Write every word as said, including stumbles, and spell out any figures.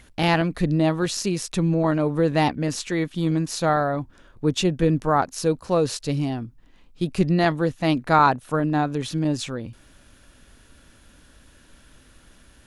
Adam could never cease to mourn over that mystery of human sorrow which had been brought so close to him. He could never thank God for another's misery.